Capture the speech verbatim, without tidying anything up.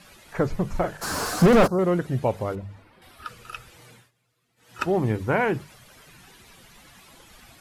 Скажем так. Мы на твой ролик не попали. Помни, да?